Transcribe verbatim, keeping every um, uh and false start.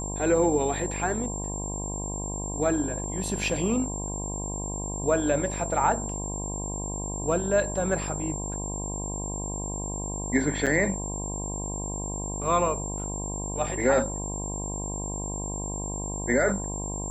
هل هو وحيد حامد ولا يوسف شاهين ولا مدحت العدل ولا تامر حبيب؟ يوسف شاهين. غلط، وحيد حامد. بجد بجد